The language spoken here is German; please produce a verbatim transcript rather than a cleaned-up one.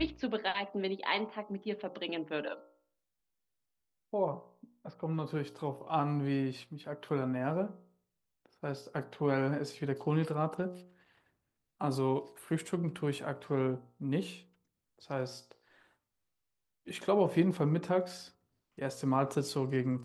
mich zubereiten, wenn ich einen Tag mit dir verbringen würde? Boah, es kommt natürlich drauf an, wie ich mich aktuell ernähre. Das heißt, aktuell esse ich wieder Kohlenhydrate. Also frühstücken tue ich aktuell nicht. Das heißt, ich glaube auf jeden Fall mittags, die erste Mahlzeit so gegen